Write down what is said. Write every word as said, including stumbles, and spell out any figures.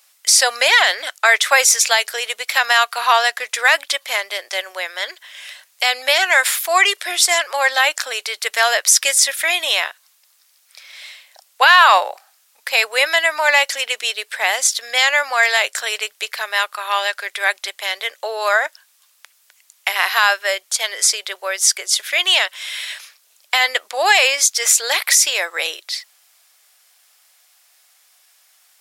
So men are twice as likely to become alcoholic or drug dependent than women, and men are forty percent more likely to develop schizophrenia. Wow! Okay, women are more likely to be depressed, men are more likely to become alcoholic or drug dependent, or have a tendency towards schizophrenia. And boys' dyslexia rate